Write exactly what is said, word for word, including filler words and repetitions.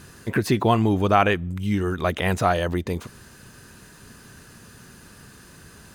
and critique one move without it, you're like anti everything.